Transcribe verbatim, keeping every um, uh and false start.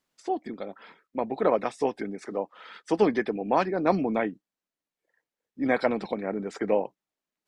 走っていうんかな。まあ僕らは脱走って言うんですけど、外に出ても周りが何もない田舎のところにあるんですけど、